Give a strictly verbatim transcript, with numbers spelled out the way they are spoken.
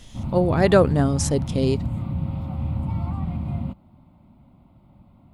"Oh, I don't know," said Kate.